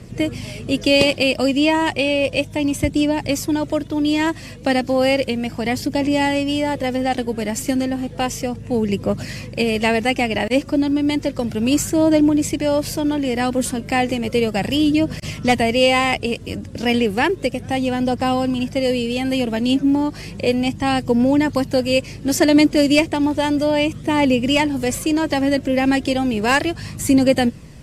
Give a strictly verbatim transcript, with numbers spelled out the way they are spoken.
Y que eh, hoy día eh, esta iniciativa es una oportunidad para poder eh, mejorar su calidad de vida a través de la recuperación de los espacios públicos. Eh, la verdad que agradezco enormemente el compromiso del municipio de Osorno, liderado por su alcalde Emeterio Carrillo, la tarea eh, relevante que está llevando a cabo el Ministerio de Vivienda y Urbanismo en esta comuna, puesto que no solamente hoy día estamos dando esta alegría a los vecinos a través del programa Quiero mi barrio, sino que también